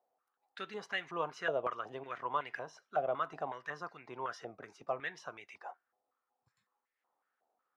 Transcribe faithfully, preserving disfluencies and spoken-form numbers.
Tot i estar influenciada per les llengües romàniques, la gramàtica maltesa continua sent principalment semítica.